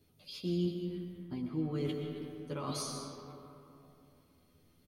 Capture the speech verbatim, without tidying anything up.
Hi mae'n hwyr dros.